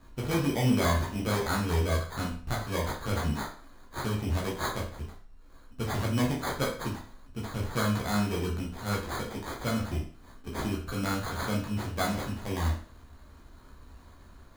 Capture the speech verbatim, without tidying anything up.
It will be anywhere between very angry red and patriotic persons, those who have expected, but she had not expected that her friend's anger would be carried to such extremity that she would pronounce a sentence of banishment for life.